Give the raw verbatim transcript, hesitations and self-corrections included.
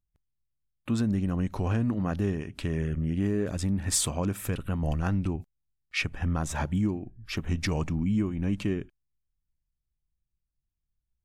تو زندگی نامه کوهن اومده که میگه از این حس و حال فرقه مانند و شبه مذهبی و شبه جادویی و اینایی که